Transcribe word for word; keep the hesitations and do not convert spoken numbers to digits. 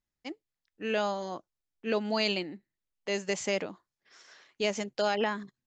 lo, lo muelen desde cero y hacen toda la,